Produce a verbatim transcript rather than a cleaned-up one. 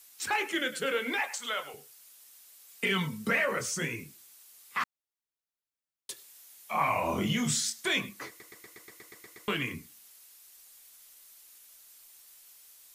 Taking it to the next level. Embarrassing. Oh, you stink.